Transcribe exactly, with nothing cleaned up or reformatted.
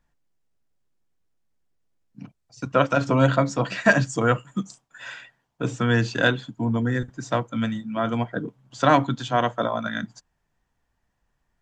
بس انت رحت ألف وتمنمية وخمسة وكان ألف وتسعمية وخمسة. بس ماشي، ألف وتمنمية وتسعة وتمانين معلومة حلوة بصراحة، ما كنتش أعرفها لو أنا يعني.